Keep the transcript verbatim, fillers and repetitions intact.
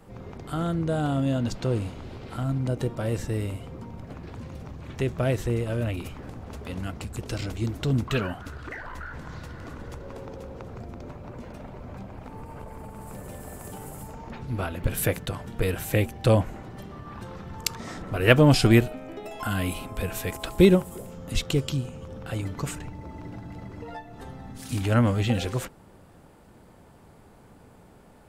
Anda, mira dónde estoy. Anda, te parece. Te parece. A ver aquí. Ven aquí que te reviento entero. Vale, perfecto. Perfecto. Vale, ya podemos subir. Ahí, perfecto. Pero es que aquí hay un cofre. Y yo no me voy sin ese cofre.